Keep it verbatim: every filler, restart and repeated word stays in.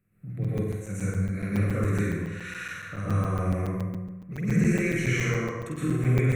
Бо це, це неправдиво. Мені здається, що тут